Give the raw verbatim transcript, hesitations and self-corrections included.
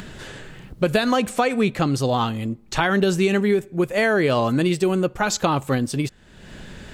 But then like fight week comes along and Tyron does the interview with, with Ariel, and then he's doing the press conference and he's